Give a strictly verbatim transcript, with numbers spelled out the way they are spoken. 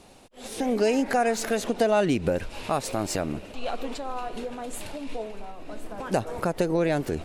Sunt găini care sunt crescute la liber, asta înseamnă. Și atunci e mai scump oul ăsta? Da, categoria întâi.